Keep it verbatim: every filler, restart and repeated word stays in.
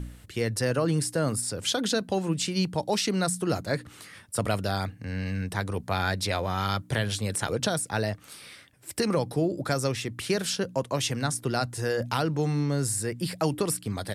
Piecy Rolling Stones wszakże powrócili po osiemnastu latach. Co prawda mm, ta grupa działa prężnie cały czas, ale w tym roku ukazał się pierwszy od osiemnastu lat album z ich autorskim materiałem.